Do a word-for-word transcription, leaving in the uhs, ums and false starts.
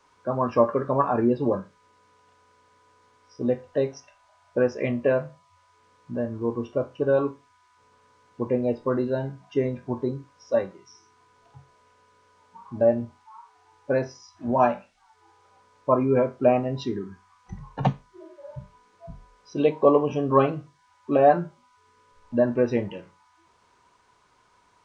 command, shortcut command R E S one. Select text, press enter, then go to structural, footing as per design, change footing sizes, then press Y for you have plan and schedule. Select color motion drawing, plan, then press enter.